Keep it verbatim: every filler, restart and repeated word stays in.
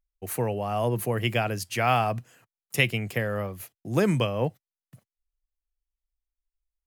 for a while before he got his job taking care of Limbo.